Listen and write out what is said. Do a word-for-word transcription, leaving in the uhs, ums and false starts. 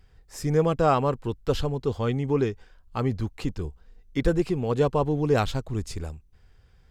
সিনেমাটা আমার প্রত্যাশা মতো হয়নি বলে আমি দুঃখিত। এটা দেখে মজা পাবো বলে আশা করেছিলাম।